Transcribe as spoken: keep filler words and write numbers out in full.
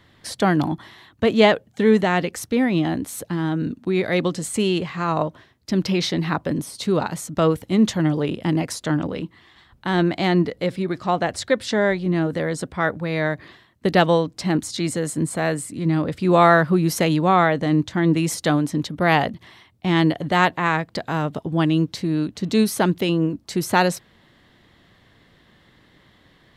external. But yet, through that experience, um, we are able to see how temptation happens to us, both internally and externally. Um, and if you recall that scripture, you know, there is a part where the devil tempts Jesus and says, you know, if you are who you say you are, then turn these stones into bread. And that act of wanting to, to do something to satisfy